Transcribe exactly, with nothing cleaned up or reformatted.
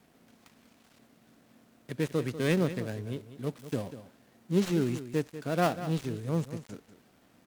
エペソビトへの手紙ろく章にじゅういち節からにじゅうよん節。